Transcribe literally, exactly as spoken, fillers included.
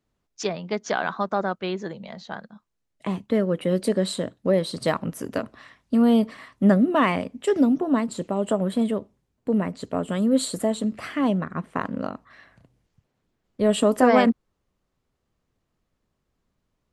剪一个角，然后倒到杯子里面算了。哎，对，我觉得这个是我也是这样子的，因为能买就能不买纸包装，我现在就不买纸包装，因为实在是太麻烦了。有时候在外对，面